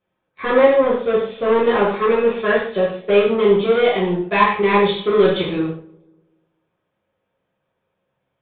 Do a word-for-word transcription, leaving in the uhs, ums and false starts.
Haman was the son of Haman the First of Spain and Judah and Bach-Nadish Seleucigu.